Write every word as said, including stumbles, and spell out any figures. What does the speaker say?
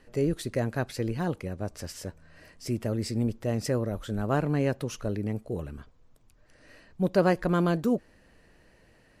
Ei yksikään kapseli halkea vatsassa, siitä olisi nimittäin seurauksena varma ja tuskallinen kuolema. Mutta vaikka Mamadou